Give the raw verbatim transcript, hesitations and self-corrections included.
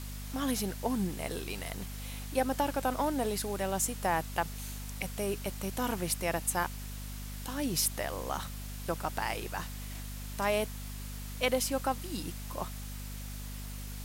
mä olisin onnellinen. Ja mä tarkoitan onnellisuudella sitä, että ettei, ettei tarvitsisi tiedä, että sä taistella joka päivä. Tai et, edes joka viikko.